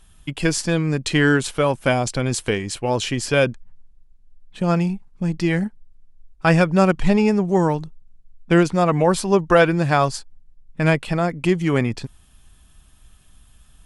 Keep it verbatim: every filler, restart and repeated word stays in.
She kissed him. The tears fell fast on his face while she said, "Johnny, my dear, I have not a penny in the world. There is not a morsel of bread in the house, and I cannot give you any tonight."